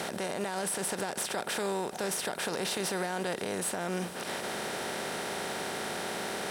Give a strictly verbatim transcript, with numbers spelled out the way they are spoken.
the analysis of that structural, those structural issues around it is um,